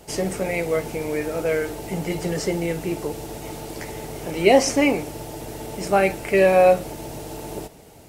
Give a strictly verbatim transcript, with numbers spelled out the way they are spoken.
Symphony working with other indigenous Indian people. And the yes thing is like uh,